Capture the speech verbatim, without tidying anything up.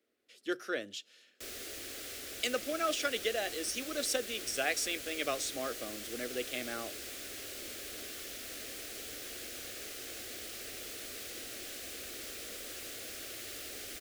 You're cringe. And the point I was trying to get at is he would have said the exact same thing about smartphones whenever they came out.